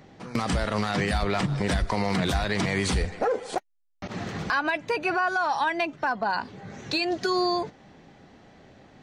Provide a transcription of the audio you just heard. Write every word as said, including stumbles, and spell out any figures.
Una perra, una diabla, mira cómo me ladra y me dice আমার থেকে ভালো অনেক পাবা কিন্তু